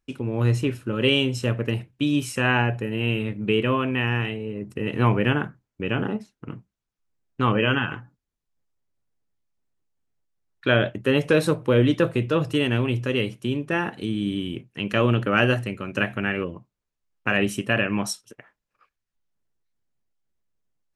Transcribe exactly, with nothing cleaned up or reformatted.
Y como vos decís, Florencia, después tenés Pisa, tenés Verona, eh, tenés- no, Verona, ¿Verona es? ¿O no? No, Verona. Claro, tenés todos esos pueblitos que todos tienen alguna historia distinta y en cada uno que vayas te encontrás con algo para visitar hermoso. O sea.